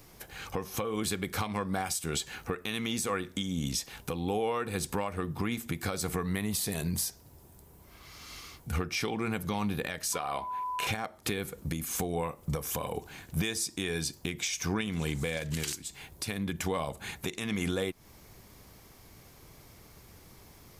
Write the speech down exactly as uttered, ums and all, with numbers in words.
Her foes have become her masters. Her enemies are at ease. The Lord has brought her grief because of her many sins. Her children have gone into exile, captive before the foe. This is extremely bad news. ten to twelve. The enemy laid